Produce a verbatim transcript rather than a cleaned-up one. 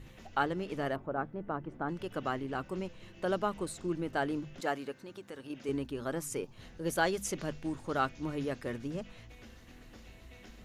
आलमी इदारा खुराक ने पाकिस्तान के कबाली इलाकों में तलबा को स्कूल में तालीम जारी रखने की तरगीब देने की गरज से ग़िज़ाइयत से भरपूर खुराक मुहैया कर दी है।